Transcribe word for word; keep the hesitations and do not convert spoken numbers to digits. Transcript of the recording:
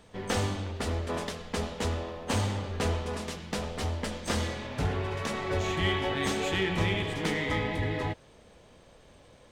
She thinks she needs me.